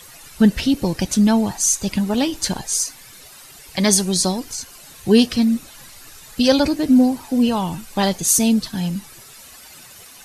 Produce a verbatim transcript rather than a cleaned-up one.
When people get to know us, they can relate to us. And as a result, we can be a little bit more who we are, while at the same time